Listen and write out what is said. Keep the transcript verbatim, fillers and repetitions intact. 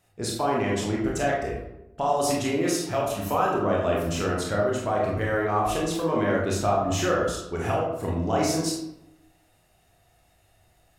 is financially protected. Policygenius helps you find the right life insurance coverage by comparing options from America's top insurers with help from licensed